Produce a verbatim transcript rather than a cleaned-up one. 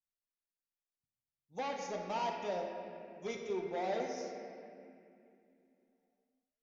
What's the matter, we two boys?